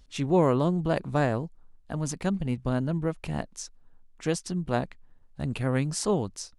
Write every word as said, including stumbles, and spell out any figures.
She wore a long black veil and was accompanied by a number of cats, dressed in black and carrying swords.